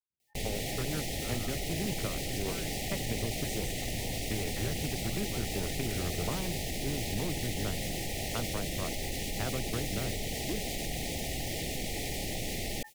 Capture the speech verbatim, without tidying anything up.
Turner, and Justin Wilcox for technical support. The executive producer for Theater of the Mind is Moses Knight. I'm Frank Proctor. Have a great night.